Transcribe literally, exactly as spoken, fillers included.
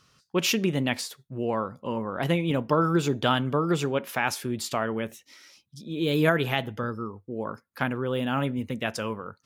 what should be the next war over? I think, you know, burgers are done. Burgers are what fast food started with. Yeah, you already had the burger war kind of really, and I don't even think that's over.